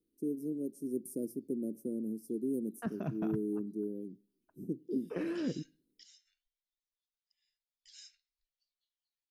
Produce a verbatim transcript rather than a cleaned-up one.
Feels so much she's obsessed with the metro in her city, and it's like really endearing.